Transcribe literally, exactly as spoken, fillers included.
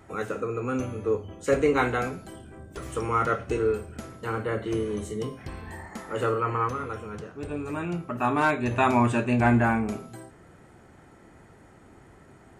mengajak teman-teman untuk setting kandang semua reptil yang ada di sini. Nggak usah berlama-lama, langsung aja. Oke teman-teman, pertama kita mau setting kandang